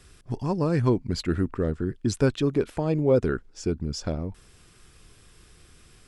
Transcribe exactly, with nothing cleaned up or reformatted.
Well, all I hope, Mister Hoopdriver, is that you'll get fine weather, said Miss Howe.